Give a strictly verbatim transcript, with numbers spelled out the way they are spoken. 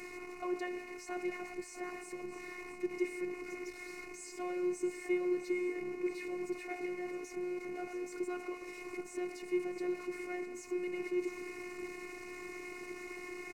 Our dynamics that we have to stats on the different styles of theology and which ones attract young adults more than others, because I've got conservative evangelical friends, women included,